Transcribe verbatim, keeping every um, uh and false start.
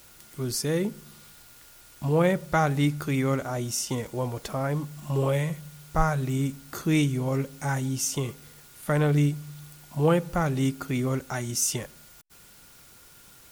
say, moi parler créole haïtien. One more time. Moi parler créole haïtien. Finally, moi parler créole haïtien.